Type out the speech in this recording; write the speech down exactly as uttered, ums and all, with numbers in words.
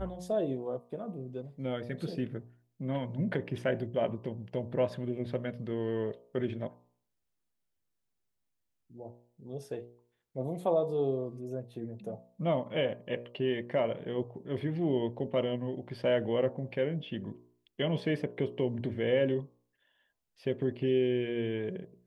Ah, não saiu, é porque na dúvida, né? Não, isso é Não sei. impossível. Não, nunca que sai dublado tão, tão próximo do lançamento do original. Bom, não sei. Mas vamos falar do- dos antigos, então. Não, é, é porque, cara, eu, eu vivo comparando o que sai agora com o que era antigo. Eu não sei se é porque eu estou muito velho, se é porque